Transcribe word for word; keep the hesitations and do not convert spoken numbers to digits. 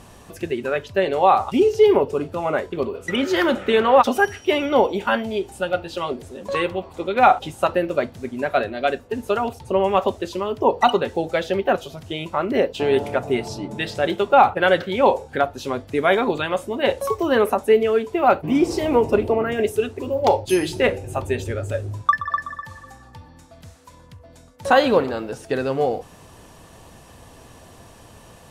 つけていただきたいのは ビージーエム を取り込まないってことです。ビージーエム っていうのは著作権の違反に繋がってしまうんですね。ジェイポップ とかが喫茶店とか行った時に中で流れてて、それをそのまま取ってしまうと、後で公開してみたら著作権違反で収益化停止でしたりとか、ペナルティを食らってしまうっていう場合がございますので、外での撮影においては ビージーエム を取り込まないようにするってことも注意して撮影してください。最後になんですけれども、